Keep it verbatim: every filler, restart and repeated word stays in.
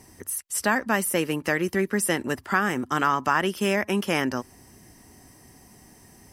Start by saving thirty-three percent with Prime on all body care and candle.